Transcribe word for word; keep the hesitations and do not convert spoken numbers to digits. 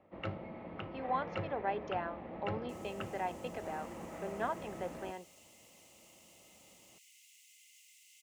He wants me to write down only things that I think about, but not things I plan